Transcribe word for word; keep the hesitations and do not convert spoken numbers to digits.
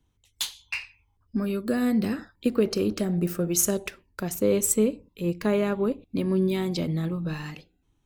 Mu Uganda, Equity eyita mu bifo bisatu: Kasese, e Kayabwe ne mu Nnyanja Nalubaale.